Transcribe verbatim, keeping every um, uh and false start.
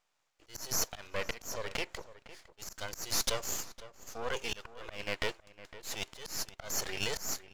This is embedded circuit which consists of four electromagnetic switches as relays